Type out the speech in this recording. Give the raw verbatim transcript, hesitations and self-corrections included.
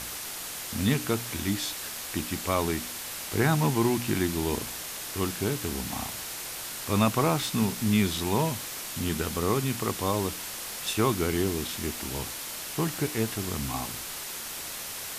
Мне, как лист пятипалый, прямо в руки легло, только этого мало. Понапрасну ни зло, ни добро не пропало, все горело светло, только этого мало.